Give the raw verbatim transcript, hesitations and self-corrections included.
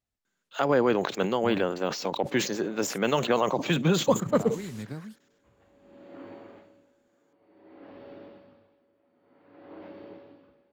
Ah ouais, ouais, donc maintenant, ouais, ouais. c'est encore plus, c'est maintenant qu'il en a encore plus besoin. Bah oui, mais bah oui.